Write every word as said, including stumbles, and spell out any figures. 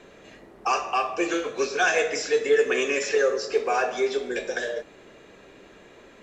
आप आप पे जो गुजरा है पिछले डेढ़ महीने से और उसके बाद ये जो मिलता है